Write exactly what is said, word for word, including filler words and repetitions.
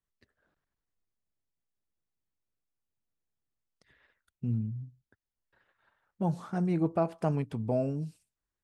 Hum. Bom, amigo, o papo tá muito bom,